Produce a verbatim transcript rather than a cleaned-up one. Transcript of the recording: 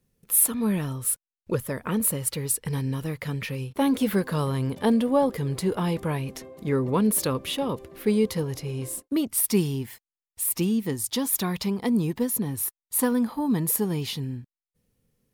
somewhere else, with their ancestors in another country. Thank you for calling and welcome to iBright, your one-stop shop for utilities. Meet Steve. Steve is just starting a new business, selling home insulation.